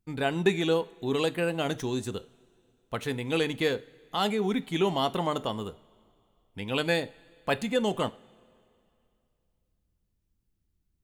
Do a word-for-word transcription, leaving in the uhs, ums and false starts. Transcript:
രണ്ട് കിലോ ഉരുളക്കിഴങ്ങാണ് ചോദിച്ചത്, പക്ഷേ നിങ്ങൾ എനിക്ക് ആകെ ഒരു കിലോ മാത്രമാണ് തന്നത്. നിങ്ങൾ എന്നെ പറ്റിക്കാൻ നോക്കാണ്.